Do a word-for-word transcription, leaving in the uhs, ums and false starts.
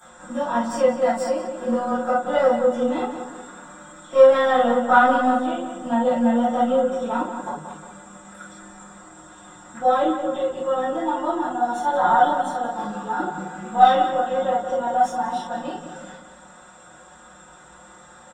இது அரிசி எடுத்தாச்சு. இது ஒரு கப்பில் ஊற்றின்னு தேவையான அளவு பானி மாதிரி நல்ல நல்ல தண்ணி ஊற்றிக்கலாம். பாயில் பொட்டேட்டோ இப்போ வந்து நம்ம அந்த மசாலா ஆலு மசாலா பண்ணிக்கலாம். பாயில் பொட்டேட்டோ எடுத்து நல்லா ஸ்மாஷ் பண்ணி